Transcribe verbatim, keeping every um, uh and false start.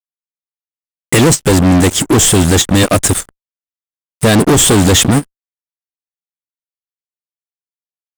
elef bezmindeki o sözleşmeye atıf. Yani o sözleşme